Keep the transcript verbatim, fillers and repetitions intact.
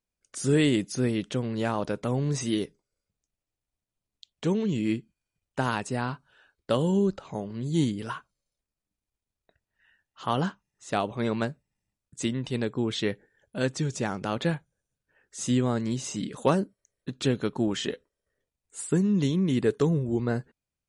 最最重要的东西。终于，大家都同意了。好了，小朋友们，今天的故事呃就讲到这儿。希望你喜欢这个故事。森林里的动物们